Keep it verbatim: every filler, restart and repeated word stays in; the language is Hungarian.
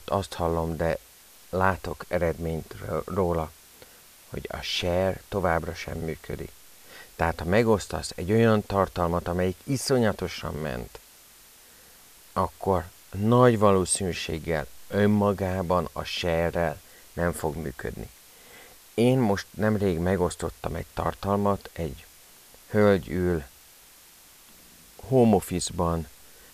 azt hallom, de látok eredményt róla, hogy a share továbbra sem működik. Tehát ha megosztasz egy olyan tartalmat, amelyik iszonyatosan ment, akkor nagy valószínűséggel önmagában a share-rel nem fog működni. Én most nemrég megosztottam egy tartalmat, egy hölgy ül home office-ban,